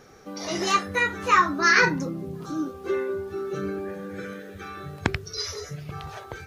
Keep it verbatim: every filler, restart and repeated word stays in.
Ele é tão travado.